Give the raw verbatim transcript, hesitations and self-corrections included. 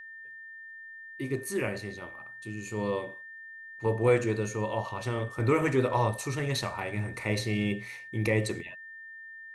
一个自然现象吧，就是说我不会觉得说哦，好像很多人会觉得哦，出生一个小孩应该很开心，应该怎么样？